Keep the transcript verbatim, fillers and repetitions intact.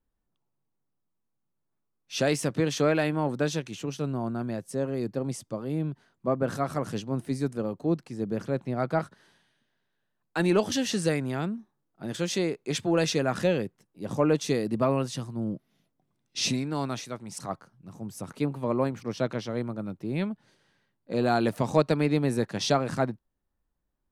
שי ספיר שואל, האם העובדה שהקישור שלנו העונה מייצר יותר מספרים, בא בהכרח על חשבון פיזיות ורקוד, כי זה בהחלט נראה כך. אני לא חושב שזה העניין, אני חושב שיש פה אולי שאלה אחרת. יכול להיות שדיברנו על זה שאנחנו שינינו עונה שיטת משחק. אנחנו משחקים כבר לא עם שלושה קשרים הגנתיים, אלא לפחות תמיד עם איזה קשר אחד